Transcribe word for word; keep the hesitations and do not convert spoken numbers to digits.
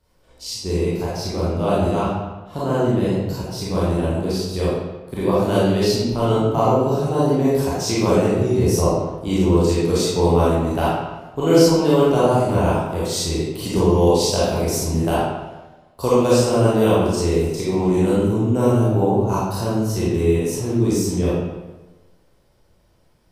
시대의 가치관도 아니라 하나님의 가치관이라는 것이죠. 그리고 하나님의 심판은 바로 그 하나님의 가치관에 의해서 이루어질 것이고 말입니다. 오늘 성령을 따라 행하라 역시 기도로 시작하겠습니다. 거룩하신 하나님 아버지, 지금 우리는 음란하고 악한 세대에 살고 있으며